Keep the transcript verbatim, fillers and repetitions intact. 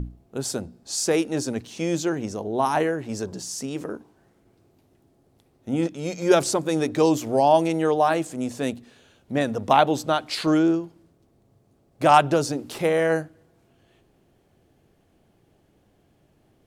Listen, Satan is an accuser. He's a liar. He's a deceiver. And you, you, you have something that goes wrong in your life and you think, man, the Bible's not true. God doesn't care.